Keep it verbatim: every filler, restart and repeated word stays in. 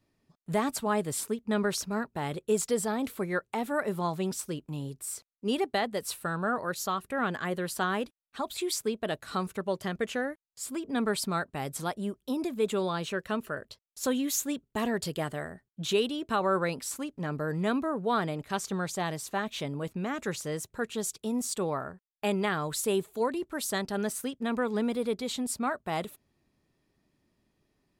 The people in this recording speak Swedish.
That's why the Sleep Number Smart Bed is designed for your ever-evolving sleep needs. Need a bed that's firmer or softer on either side? Helps you sleep at a comfortable temperature? Sleep Number Smart Beds let you individualize your comfort, so you sleep better together. J D Power ranks Sleep Number number one in customer satisfaction with mattresses purchased in-store. And now, save forty percent on the Sleep Number Limited Edition Smart Bed.